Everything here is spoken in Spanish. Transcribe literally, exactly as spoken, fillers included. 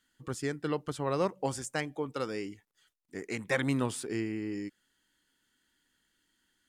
presidente López Obrador o se está en contra de ella, en términos eh,